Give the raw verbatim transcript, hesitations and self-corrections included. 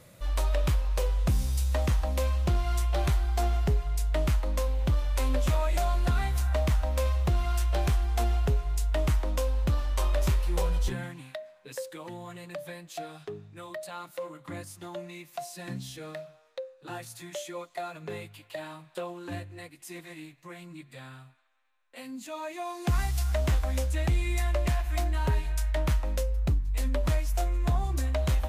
Let's go on an adventure. No time for regrets, no need for censure. Life's too short, gotta make it count. Don't let negativity bring you down. Enjoy your life, every day and every night. Embrace the moment, live